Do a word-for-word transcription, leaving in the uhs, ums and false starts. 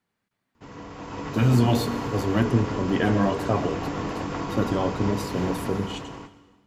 This was, was written on the Emerald Tablet that the alchemists were not finished.